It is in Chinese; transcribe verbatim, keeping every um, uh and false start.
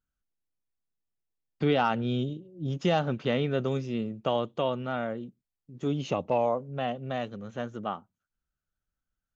对呀，你一件很便宜的东西到到那儿就一小包儿卖卖可能三四磅。